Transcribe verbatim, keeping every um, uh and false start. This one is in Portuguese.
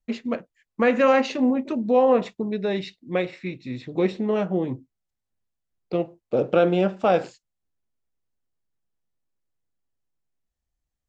Mas, mas eu acho muito bom as comidas mais fitness. O gosto não é ruim. Então, para mim é fácil.